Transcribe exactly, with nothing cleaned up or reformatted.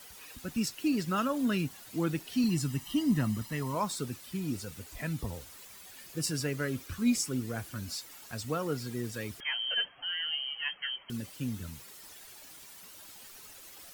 But these keys not only were the keys of the kingdom, but they were also the keys of the temple. This is a very priestly reference, as well as it is a in the kingdom.